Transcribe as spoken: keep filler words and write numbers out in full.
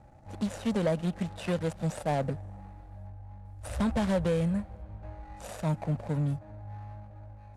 issus de l'agriculture responsable, sans parabènes, sans compromis.